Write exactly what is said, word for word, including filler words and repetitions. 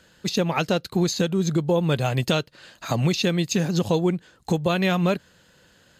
ሓሙሽተ መዓልታት ክውሰዱ ዝግብኦም መድሃኒታት ሓሙሽተ ሚእቲ ዝኸውን ኩባንያ መርክ